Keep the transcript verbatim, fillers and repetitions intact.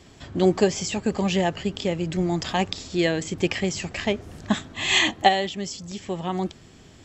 Donc euh, c'est sûr que quand j'ai appris qu'il y avait Doom Mantra qui euh, s'était créé sur Cré, euh, je me suis dit il faut vraiment